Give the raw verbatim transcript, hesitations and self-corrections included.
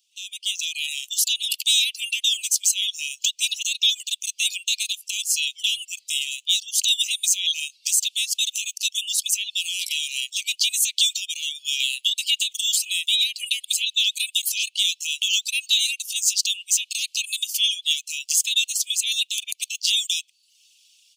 में किए जा रहे हैं। उसका नाम पी एट हंड्रेड ऑर्निक्स मिसाइल है, जो तीन हजार किलोमीटर प्रति घंटा की रफ्तार से उड़ान भरती है। ये रूस का वही मिसाइल है जिसके बेस पर भारत का ब्रह्मोस मिसाइल बनाया गया है। लेकिन चीन इससे क्यों घबराया हुआ है? तो देखिए, जब रूस ने पी एट हंड्रेड मिसाइल को यूक्रेन पर फायर किया था, तो यूक्रेन का एयर डिफेंस सिस्टम इसे ट्रैक करने में फेल हो गया था, जिसके बाद इस मिसाइल ने टारगेट की धज्जियां उड़ा दी।